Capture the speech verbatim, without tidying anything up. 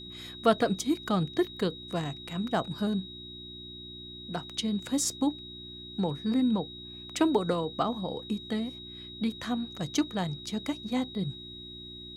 và thậm chí còn tích cực và cảm động hơn. Đọc trên Facebook, một linh mục trong bộ đồ bảo hộ y tế đi thăm và chúc lành cho các gia đình.